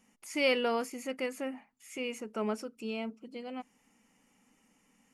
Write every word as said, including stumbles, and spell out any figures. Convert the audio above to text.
Sí, el lobo sí sé que se, sí se toma su tiempo, llegan a...